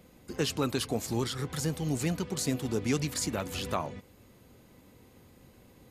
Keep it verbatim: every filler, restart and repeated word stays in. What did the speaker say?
As plantas com flores representam noventa por cento da biodiversidade vegetal.